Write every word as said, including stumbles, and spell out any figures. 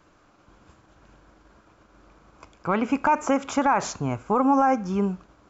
квалификация вчерашняя формула один